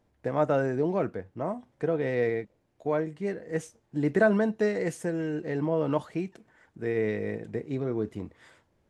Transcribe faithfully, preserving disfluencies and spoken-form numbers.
Te mata de, de un golpe, ¿no? Creo que cualquier, es, literalmente es el, el modo no hit de, de Evil Within.